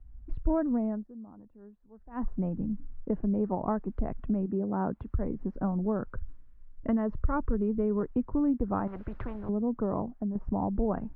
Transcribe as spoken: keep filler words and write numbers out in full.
These foreign rams and monitors were fascinating, if a naval architect may be allowed to praise his own work, and as property they were equally divided between the little girl and the small boy.